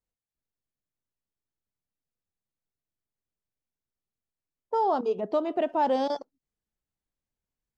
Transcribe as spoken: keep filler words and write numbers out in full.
Tô, amiga, tô me preparando.